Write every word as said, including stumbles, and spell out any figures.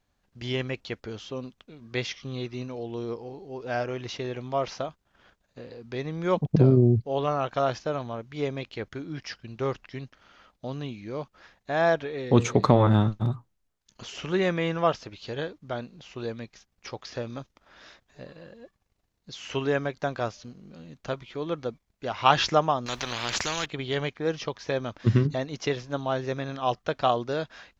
Bir yemek yapıyorsun, beş gün yediğin oluyor. O, o- eğer öyle şeylerin varsa, e, benim yok da Oo. olan arkadaşlarım var. Bir yemek yapıyor, üç gün, dört gün onu yiyor. Eğer O e, çok ama ya. sulu yemeğin varsa bir kere, ben sulu yemek çok sevmem. E, Sulu yemekten kastım, e, tabii ki olur da, ya haşlama, anladın mı? Haşlama gibi yemekleri çok sevmem. Hı hı. Yani içerisinde malzemenin altta kaldığı,